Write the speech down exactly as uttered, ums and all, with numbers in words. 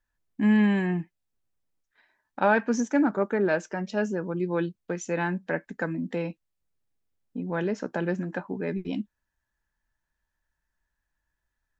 Mm, ay, pues es que me acuerdo que las canchas de voleibol pues eran prácticamente iguales o tal vez nunca jugué bien.